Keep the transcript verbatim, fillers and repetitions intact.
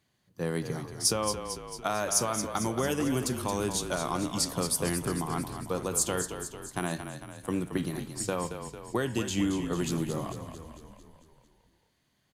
There we go. So, uh, so I'm, I'm aware that you went to college uh, on the East Coast there in Vermont, but let's start kind of from the beginning. So, where did you originally grow up?